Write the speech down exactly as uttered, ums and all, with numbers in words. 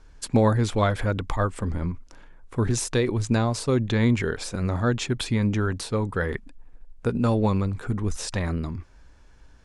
Once more his wife had to part from him, for his state was now so dangerous and the hardships he endured so great that no woman could withstand them.